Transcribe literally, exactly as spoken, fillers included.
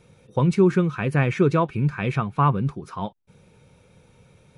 黄秋生还在社交平台上发文吐槽。